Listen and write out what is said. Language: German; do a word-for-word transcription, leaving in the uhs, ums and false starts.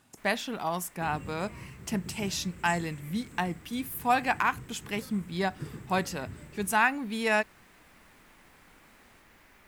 Special-Ausgabe Temptation Island V I P Folge acht besprechen wir heute. Ich würde sagen, wir